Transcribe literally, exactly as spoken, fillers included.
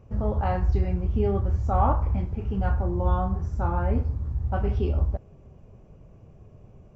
Simple as doing the heel of a sock and picking up along the side of a heel.